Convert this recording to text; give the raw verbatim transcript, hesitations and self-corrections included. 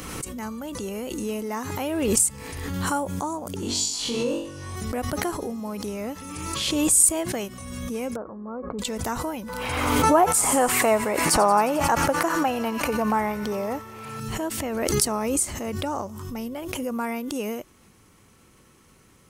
Nama dia ialah Iris. How old is she? Berapakah umur dia? She's seven. Dia berumur tujuh tahun. What's her favorite toy? Apakah mainan kegemaran dia? Her favorite toy is her doll. Mainan kegemaran dia